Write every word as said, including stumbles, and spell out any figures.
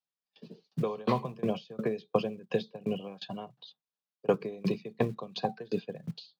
Veurem a continuació que disposem de tres termes relacionats, però que identifiquen conceptes diferents.